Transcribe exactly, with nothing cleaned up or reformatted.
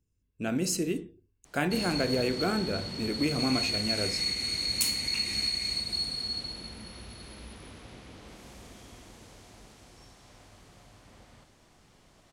na Misiri kandi ihanga rya Uganda nirigwihamu amashanyarazi.